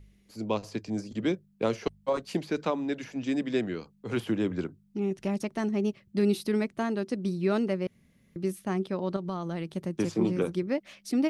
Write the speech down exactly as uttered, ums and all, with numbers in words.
Sizin bahsettiğiniz gibi. Yani şu an kimse tam ne düşüneceğini bilemiyor. Öyle söyleyebilirim. Evet, gerçekten hani dönüştürmekten de öte bir yön de ve biz sanki oda bağlı hareket edecekmişiz gibi. Şimdi